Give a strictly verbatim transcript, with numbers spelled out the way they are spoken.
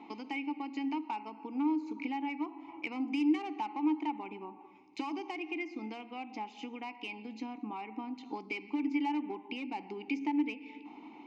चौदह तारिख पर्यंत पाग पुनः सुखिला रहिबो एवं दिनर तापमात्रा बढ़िबो। चौदह तारिख में सुंदरगढ़, झारसुगुड़ा, केन्दुझर, मयूरभंज और देवगढ़ जिलार गोटे बा दुईटी स्थान में